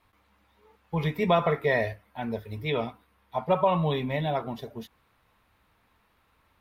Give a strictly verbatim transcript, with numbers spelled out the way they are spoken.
Positiva perquè, en definitiva, apropa el moviment a la consecució.